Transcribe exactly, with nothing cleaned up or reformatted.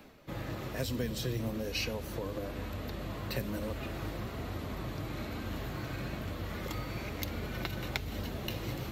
It hasn't been sitting on this shelf for about ten minutes.